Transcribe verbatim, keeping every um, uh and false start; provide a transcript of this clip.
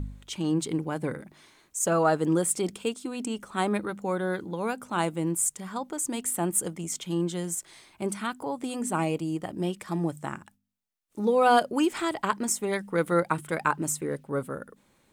change in weather. So I've enlisted K Q E D climate reporter Laura Klivans to help us make sense of these changes and tackle the anxiety that may come with that. Laura, we've had atmospheric river after atmospheric river.